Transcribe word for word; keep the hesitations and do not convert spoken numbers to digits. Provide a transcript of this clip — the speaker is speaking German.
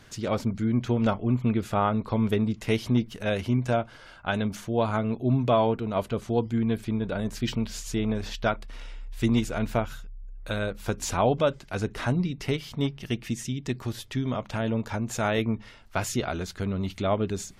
sich aus dem Bühnenturm nach unten gefahren kommen, wenn die Technik äh, hinter einem Vorhang umbaut und auf der Vorbühne findet eine Zwischenszene statt, finde ich es einfach äh, verzaubert. Also kann die Technik, Requisite, Kostümabteilung kann zeigen, was sie alles können. Und ich glaube, das